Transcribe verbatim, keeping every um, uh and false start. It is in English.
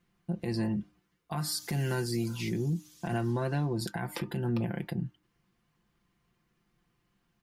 is an Ashkenazi Jew and her mother was African American.